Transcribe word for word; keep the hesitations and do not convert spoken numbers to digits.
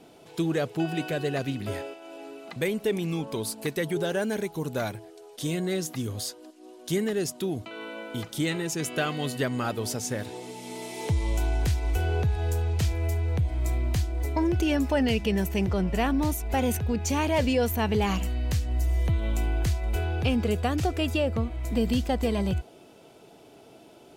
Lectura pública de la Biblia. veinte minutos que te ayudarán a recordar quién es Dios, quién eres tú y quiénes estamos llamados a ser. Un tiempo en el que nos encontramos para escuchar a Dios hablar. Entre tanto que llego, dedícate a la lectura.